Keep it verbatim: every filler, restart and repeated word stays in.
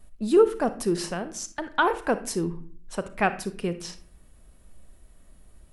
"You've got two sons and I've got two," said Kat to Kit.